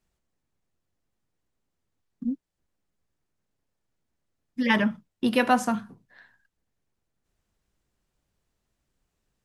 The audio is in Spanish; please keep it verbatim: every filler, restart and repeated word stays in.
Claro. ¿Y qué pasó?